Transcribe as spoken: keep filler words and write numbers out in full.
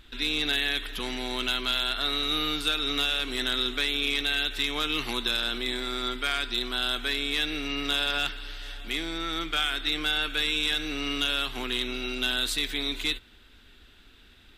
الذين يكتمون ما أنزلنا من البينات والهدى من بعد ما بيناه من بعد ما بيناه للناس في الكتاب